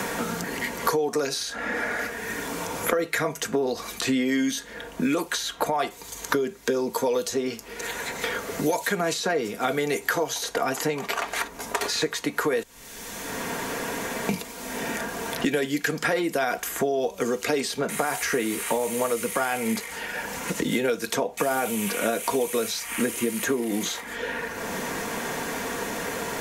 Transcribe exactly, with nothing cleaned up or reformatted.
cordless, very comfortable to use, looks quite good build quality. What can I say? I mean, it cost, I think, sixty quid. You know, you can pay that for a replacement battery on one of the brand, you know, the top brand uh, cordless lithium tools.